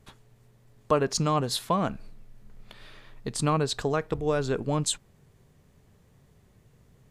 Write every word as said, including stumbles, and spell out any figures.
but it's not as fun. It's not as collectible as it once